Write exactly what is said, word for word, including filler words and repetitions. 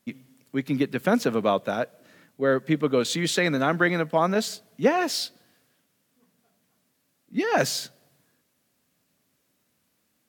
we can get defensive about that, where people go, so you're saying that I'm bringing upon this? Yes. Yes.